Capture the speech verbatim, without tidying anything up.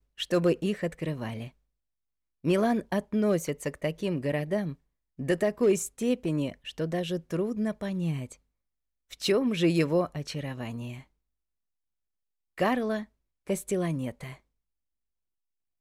чтобы их открывали. Милан относится к таким городам до такой степени, что даже трудно понять, в чем же его очарование. Карло Кастелланета.